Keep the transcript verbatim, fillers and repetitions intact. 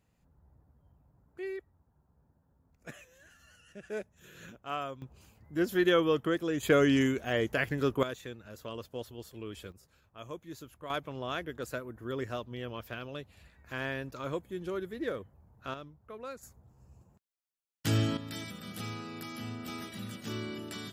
Beep. um, this video will quickly show you a technical question as well as possible solutions. I hope you subscribed and liked, because that would really help me and my family. And I hope you enjoyed the video. Um, God bless.